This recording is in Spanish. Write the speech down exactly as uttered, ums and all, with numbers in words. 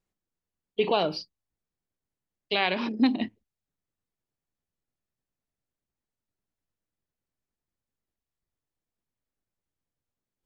Licuados, claro.